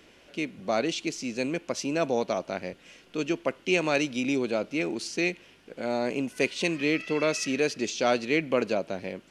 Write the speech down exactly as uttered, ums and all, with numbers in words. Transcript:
कि बारिश के सीज़न में पसीना बहुत आता है, तो जो पट्टी हमारी गीली हो जाती है उससे इन्फेक्शन रेट, थोड़ा सीरियस डिस्चार्ज रेट बढ़ जाता है।